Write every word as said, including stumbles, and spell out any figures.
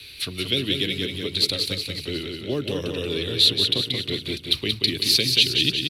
from the very beginning, you've got to start thinking about Word order there. So we're talking about the twentieth century.